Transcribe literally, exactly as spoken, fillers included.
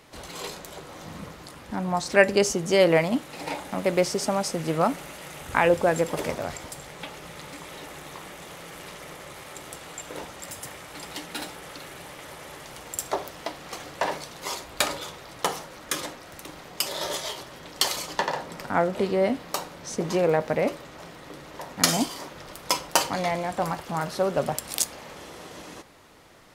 मसला टे सीझी आइलानी गोटे बेसी समय सीझब आलू को आगे पकईदे आलू टे सीझीगला आम अन्य टमाटर टमाटर सब दबा